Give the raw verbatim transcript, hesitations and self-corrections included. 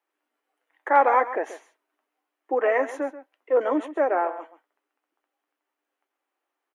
Caracas! Por essa eu não esperava.